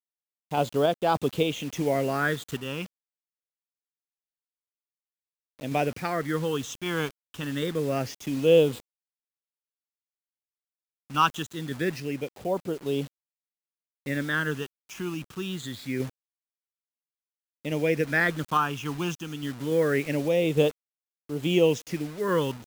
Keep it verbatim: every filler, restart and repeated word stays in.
has direct application to our lives today, and by the power of your Holy Spirit can enable us to live not just individually, but corporately in a manner that truly pleases you, in a way that magnifies your wisdom and your glory, in a way that reveals to the world